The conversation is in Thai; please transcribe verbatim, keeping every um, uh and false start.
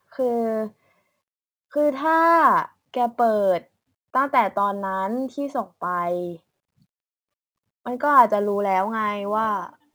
คือ คือถ้าแกเปิดตั้งแต่ตอนนั้นที่ส่งไป มันก็อาจจะรู้แล้วไงว่า